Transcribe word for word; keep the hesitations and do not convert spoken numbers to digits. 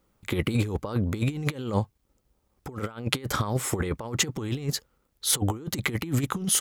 तिकेटी घेवपाक बेगीन गेल्लों, पूण रांकेंत हांव फुडें पावचे पयलींच सगळ्यो तिकेटी विकून